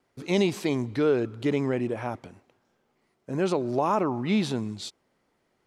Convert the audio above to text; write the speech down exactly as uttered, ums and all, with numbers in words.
of anything good getting ready to happen. And there's a lot of reasons